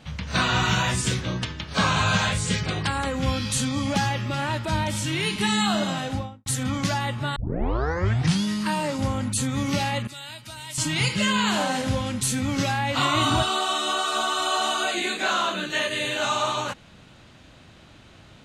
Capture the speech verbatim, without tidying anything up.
Bicycle, bicycle. I want to ride my bicycle. I want to ride my. I want to ride my bicycle. I want to ride it. Oh, you gotta let it all.